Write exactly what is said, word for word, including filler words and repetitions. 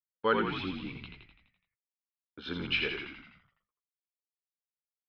Полюзинники. Замечательно.